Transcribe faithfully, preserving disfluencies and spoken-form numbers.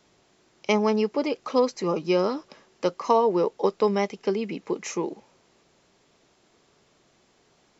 and when you put IT close to your ear the call will automatically be put through